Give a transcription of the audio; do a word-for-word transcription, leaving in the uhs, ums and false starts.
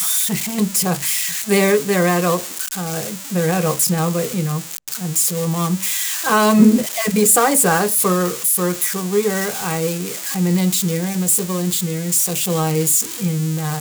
and uh, they're they're adult uh, they're adults now, but you know, I'm still a mom. Um, and besides that, for for a career, I I'm an engineer. I'm a civil engineer. I specialize in uh,